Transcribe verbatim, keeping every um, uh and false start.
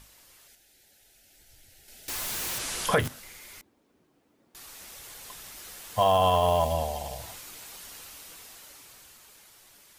はい。あ